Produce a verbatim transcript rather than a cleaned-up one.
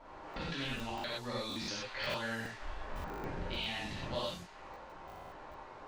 Rose of color, and well,